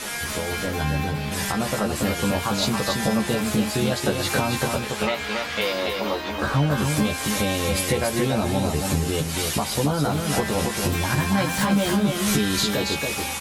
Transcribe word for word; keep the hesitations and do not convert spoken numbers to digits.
当然なんで、あなたがですね、その発信とかコンテンツに費やした時間とかですね、えー、この時間をですね、えー、捨てられるようなものですので、まあ、そのようなことをならないために、えー、しっかりと